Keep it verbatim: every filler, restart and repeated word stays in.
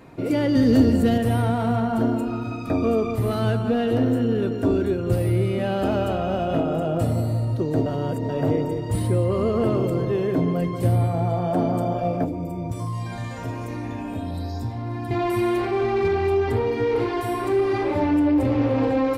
चल जरा ओ पागल पुरवैया, तू है शोर मचाए।